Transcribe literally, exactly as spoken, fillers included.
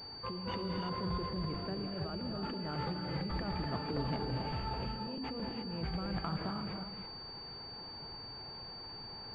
किंतु हासन के संगीत करने वालों की नाजिक भी काफी मकबूल है। ये जो मेजबान आसान